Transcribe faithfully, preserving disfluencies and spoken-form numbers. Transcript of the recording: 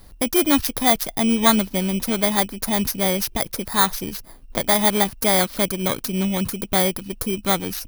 It did not occur to any one of them until they had returned to their respective houses that they had left Dale fed and locked in the haunted abode of the two brothers.